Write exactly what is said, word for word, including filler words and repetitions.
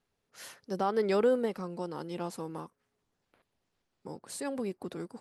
근데 나는 여름에 간 건 아니라서 막 뭐 수영복 입고 놀고